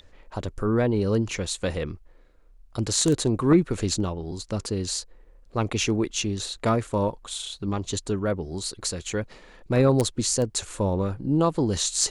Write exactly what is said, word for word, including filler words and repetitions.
had a perennial interest for him, and a certain group of his novels, that is, Lancashire Witches, Guy Fawkes, The Manchester Rebels, et cetera, may almost be said to form a novelist's